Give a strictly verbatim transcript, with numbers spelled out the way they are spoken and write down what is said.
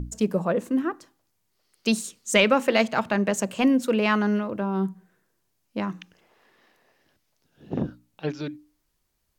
dir geholfen hat? Dich selber vielleicht auch dann besser kennenzulernen oder ja? Also